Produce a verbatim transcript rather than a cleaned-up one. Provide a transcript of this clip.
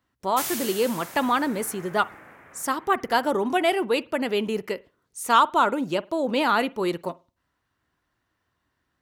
பார்த்ததுலயே மட்டமான மெஸ் இதுதான். சாப்பாட்டுக்காக ரொம்ப நேரம் வெயிட் பண்ண வேண்டியிருக்கு. சாப்பாடும் எப்பவுமே ஆறிப் போயிருக்கும்.